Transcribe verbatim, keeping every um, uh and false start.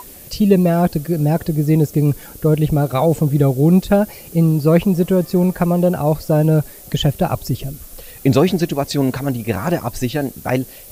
volatile Märkte, Märkte gesehen, es ging deutlich mal rauf und wieder runter. In solchen Situationen kann man dann auch seine Geschäfte absichern. In solchen Situationen kann man die gerade absichern, weil